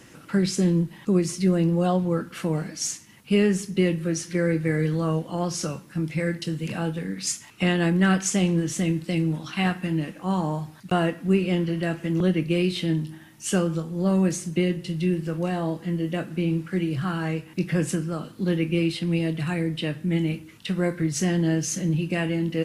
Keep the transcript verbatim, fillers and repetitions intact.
person who was doing well work for us. His bid was very, very low also compared to the others. And I'm not saying the same thing will happen at all, but we ended up in litigation. So the lowest bid to do the well ended up being pretty high because of the litigation. We had to hire Jeff Minnick to represent us, and he got into